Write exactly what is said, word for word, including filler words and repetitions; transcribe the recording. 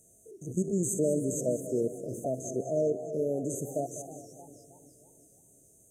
the people who surround yourself with are factual out, and this is a fact.